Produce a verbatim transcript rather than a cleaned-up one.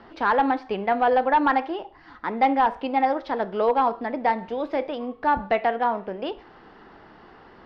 చాలా మంచి, తినడం వల్ల కూడా మనకి అందంగా స్కిన్ అనేది కూడా చాలా గ్లోగా అవుతుందండి. దాని జ్యూస్ అయితే ఇంకా బెటర్గా ఉంటుంది.